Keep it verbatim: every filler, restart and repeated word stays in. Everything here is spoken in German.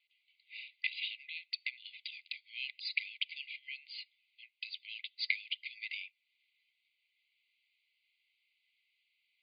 Gefounded im Auftrag der World Scout Conference und des World Scout Committee.